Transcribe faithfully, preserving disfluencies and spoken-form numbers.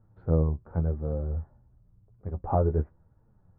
So kind of a like a positive